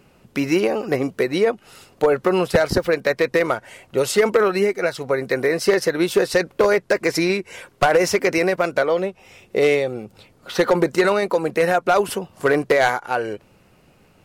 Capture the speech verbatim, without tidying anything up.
Impidían, les impedían poder pronunciarse frente a este tema. Yo siempre lo dije que la superintendencia de servicios, excepto esta que sí parece que tiene pantalones, eh, se convirtieron en comités de aplauso frente a, al